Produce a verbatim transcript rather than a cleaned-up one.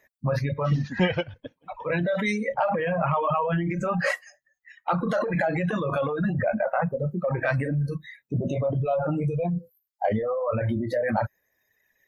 meskipun aku keren tapi apa ya hawa-hawanya gitu. Aku takut dikagetin loh, kalau ini enggak enggak takut, tapi kalau dikagetin gitu tiba-tiba di belakang gitu kan, ayo lagi bicarain